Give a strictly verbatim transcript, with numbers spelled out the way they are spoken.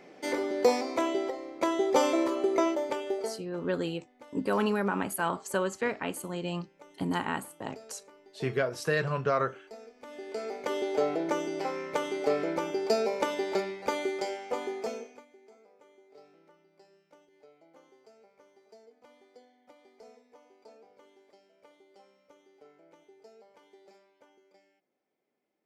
To really go anywhere by myself. So it's very isolating in that aspect. So you've got the stay-at-home daughter.